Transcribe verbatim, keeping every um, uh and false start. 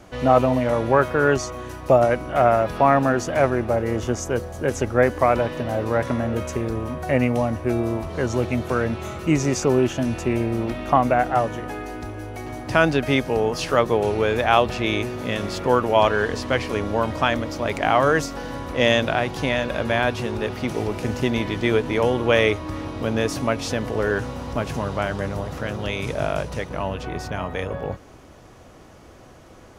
Not only our workers, but uh, farmers, everybody. It's just that it's a great product, and I recommend it to anyone who is looking for an easy solution to combat algae. Tons of people struggle with algae in stored water, especially warm climates like ours, and I can't imagine that people will continue to do it the old way when this much simpler, much more environmentally friendly uh, technology is now available.